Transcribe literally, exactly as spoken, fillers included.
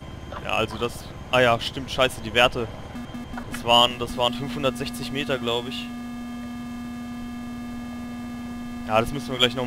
Ja, also das... Ah ja, stimmt, scheiße, die Werte. Das waren, das waren fünfhundertsechzig Meter, glaube ich. Ja, das müssen wir gleich noch